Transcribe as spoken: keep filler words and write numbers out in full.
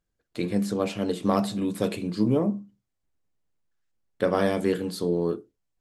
Den kennst du wahrscheinlich, Martin Luther King Junior Der war ja während so